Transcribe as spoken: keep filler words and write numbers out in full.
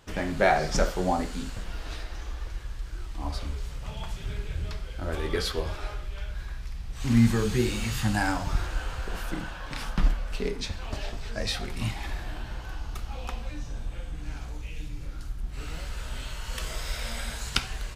anything bad except for want to eat. Awesome. All right, I guess we'll leave her be for now. Cage. Hi, sweetie.